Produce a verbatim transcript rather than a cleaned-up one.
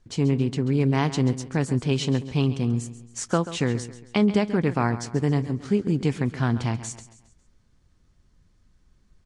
opportunity to reimagine its presentation of paintings, sculptures, and decorative arts within a completely different context.